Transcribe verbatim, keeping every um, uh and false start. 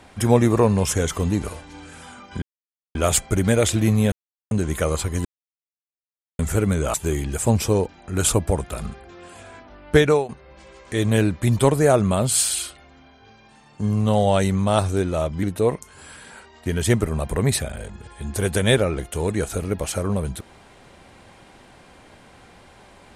El último libro no se ha escondido. Las primeras líneas dedicadas a aquella enfermedad de Ildefonso le soportan. Pero en El pintor de almas no hay más de la Víctor. Tiene siempre una promesa: entretener al lector y hacerle pasar una aventura.